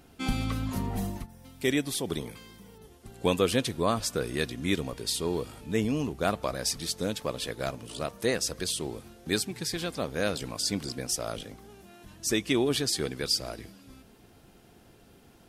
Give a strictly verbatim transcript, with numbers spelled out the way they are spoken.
Querido sobrinho, quando a gente gosta e admira uma pessoa, nenhum lugar parece distante para chegarmos até essa pessoa, mesmo que seja através de uma simples mensagem. Sei que hoje é seu aniversário.